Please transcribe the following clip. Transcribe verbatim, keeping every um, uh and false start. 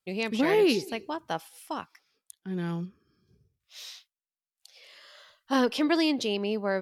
New Hampshire. Right. And it's just like, what the fuck? I know. Uh, Kimberly and Jamie were